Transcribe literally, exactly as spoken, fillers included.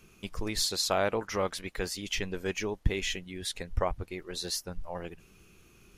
Uniquely societal drugs because each individual patient use can propagate resistant organisms.